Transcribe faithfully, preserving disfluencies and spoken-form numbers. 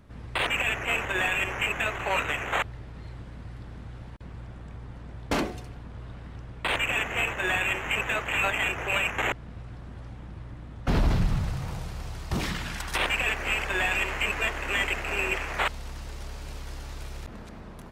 We got a ten eleven, inbound Portland. We got a ten eleven, inbound Callahan Point. We got a ten eleven in West Atlantic Keys.